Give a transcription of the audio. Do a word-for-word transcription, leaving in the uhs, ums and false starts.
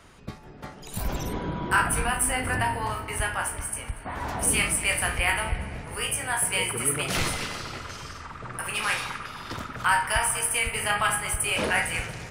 Активация протоколов безопасности. Всем спецотрядам выйти на связь с диспетчерской. Внимание! Отказ систем безопасности один.